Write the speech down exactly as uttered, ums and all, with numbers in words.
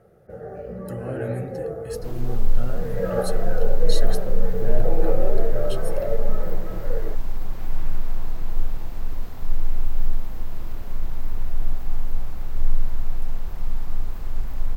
Probablemente estuvo montada en la lucha contra el sexto nivel del campeonato social.